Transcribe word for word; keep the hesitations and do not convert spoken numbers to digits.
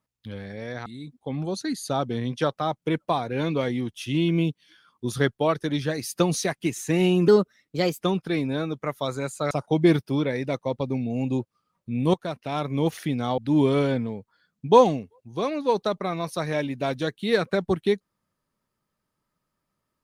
É, e como vocês sabem, a gente já está preparando aí o time, os repórteres já estão se aquecendo, já estão treinando para fazer essa, essa cobertura aí da Copa do Mundo no Catar no final do ano. Bom, vamos voltar para a nossa realidade aqui, até porque